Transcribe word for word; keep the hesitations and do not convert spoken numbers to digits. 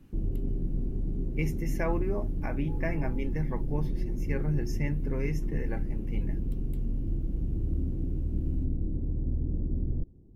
Este saurio habita en ambientes rocosos en sierras del centro-este de la Argentina.